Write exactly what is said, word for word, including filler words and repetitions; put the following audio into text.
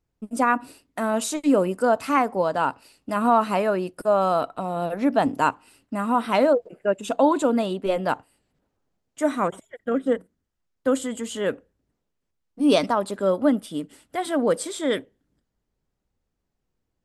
人家呃是有一个泰国的，然后还有一个呃日本的，然后还有一个就是欧洲那一边的，就好像都是都是就是预言到这个问题。但是我其实